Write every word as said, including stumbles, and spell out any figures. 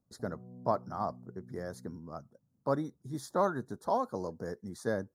He's going to button up if you ask him about that. But he, he started to talk a little bit, and he said,